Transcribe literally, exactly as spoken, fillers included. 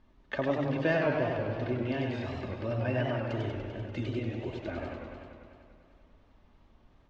Cafodd nifer o bobl driniaeth am broblemau anadlu yn dilyn y gwrthdaro.